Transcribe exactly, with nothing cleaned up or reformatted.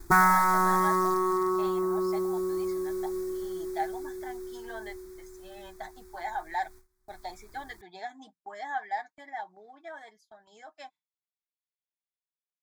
eh, no sé, como tú dices, una taquita, algo más tranquilo donde tú te sientas y puedas hablar, porque hay sitios donde tú llegas ni puedes hablar de la bulla o del sonido que